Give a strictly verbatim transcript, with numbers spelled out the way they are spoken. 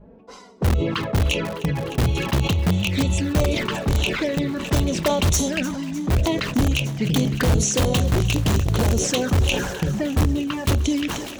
It's late, everything is about time. I need to get closer, get closer than we ever did.